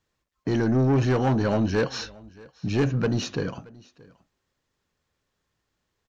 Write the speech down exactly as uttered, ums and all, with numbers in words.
est le nouveau gérant des Rangers, Jeff Banister.